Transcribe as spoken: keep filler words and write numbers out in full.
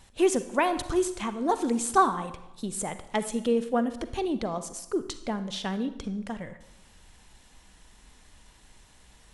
"Here's a grand place to have a lovely slide," he said as he gave one of the penny dolls a scoot down the shiny tin gutter.